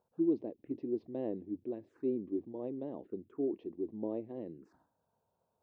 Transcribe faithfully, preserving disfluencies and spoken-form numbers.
Who was that pitiless man who blasphemed with my mouth and tortured with my hands?